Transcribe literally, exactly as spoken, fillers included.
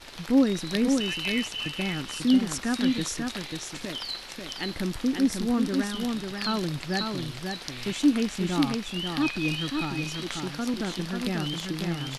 Boys race, Boys race advance, soon discovered this trick, and completely and swarmed, completely around, swarmed around, howling dreadfully, dreadfully. So she hastened, so she off, hastened off, happy in her prize, which she huddled up in her gown as she ran.